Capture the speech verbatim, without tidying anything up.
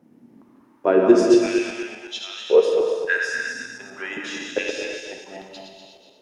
By this time, was of S enraged as